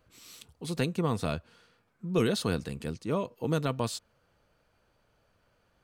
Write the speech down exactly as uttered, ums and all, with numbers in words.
Och så tänker man så här, börja så helt enkelt. Ja, om jag drabbas